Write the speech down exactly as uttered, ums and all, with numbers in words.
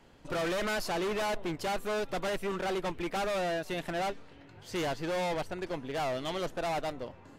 Problemas, salidas, pinchazos. ¿Te ha parecido un rally complicado así en general? Sí, ha sido bastante complicado, no me lo esperaba tanto.